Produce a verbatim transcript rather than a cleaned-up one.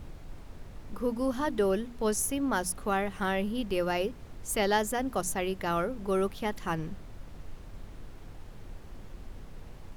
ঘুগুহা দৌল পশ্চিম মাছখোৱাৰ হাৰ্হি দেৱাই চেলাজান কছাৰী গাঁৱৰ গৰখীয়া থান